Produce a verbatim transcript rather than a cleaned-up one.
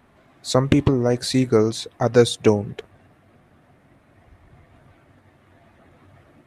Some people like seagulls, others don't.